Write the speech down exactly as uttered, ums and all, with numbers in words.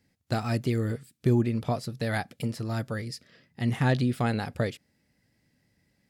that idea of building parts of their app into libraries, and how do you find that approach?